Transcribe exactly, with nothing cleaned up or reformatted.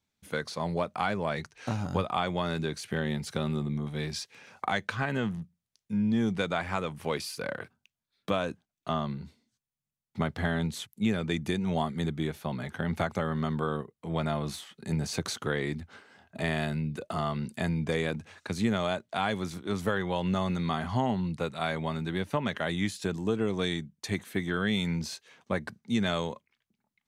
on what I liked, uh-huh. what I wanted to experience going to the movies. I kind of knew that I had a voice there, but um, my parents, you know, they didn't want me to be a filmmaker. In fact, I remember when I was in the sixth grade, and um, and they had, because you know, at, I was it was very well known in my home that I wanted to be a filmmaker. I used to literally take figurines, like you know.